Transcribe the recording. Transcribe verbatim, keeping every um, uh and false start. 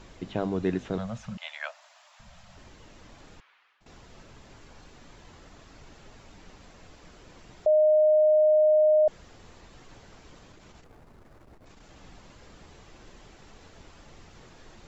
Zeka modeli sana nasıl geliyor?